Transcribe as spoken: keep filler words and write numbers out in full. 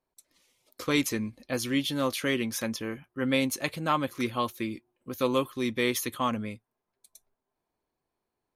Clayton, as a regional trading center, remains economically healthy with a locally based economy.